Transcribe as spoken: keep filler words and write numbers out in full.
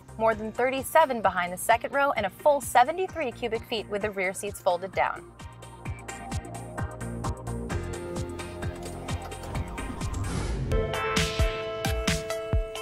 more than thirty-seven behind the second row, and a full seventy-three cubic feet with the rear seats folded down.